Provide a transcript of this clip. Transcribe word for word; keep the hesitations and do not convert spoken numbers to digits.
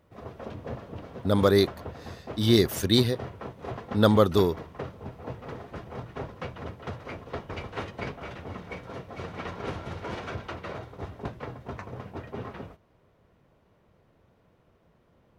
Number ایک، یہ free ہے۔ نمبر دو،